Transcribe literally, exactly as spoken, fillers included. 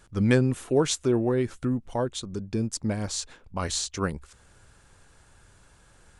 The men forced their way through parts of the dense mass by strength.